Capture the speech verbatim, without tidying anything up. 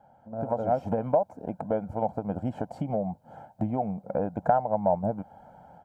Er was een zwembad. Ik ben vanochtend met Richard Simon de Jong, de cameraman, hebben